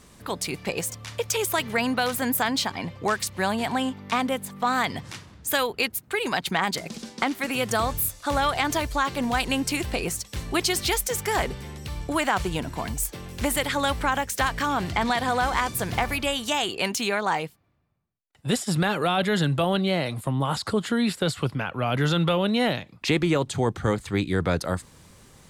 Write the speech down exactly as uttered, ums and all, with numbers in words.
toothpaste. It tastes like rainbows and sunshine, works brilliantly, and it's fun. So it's pretty much magic. And for the adults, hello Anti-Plaque and Whitening Toothpaste, which is just as good, without the unicorns. Visit hello products dot com and let Hello add some everyday yay into your life. This is Matt Rogers and Bowen Yang from Las Culturistas with Matt Rogers and Bowen Yang. J B L Tour Pro three earbuds are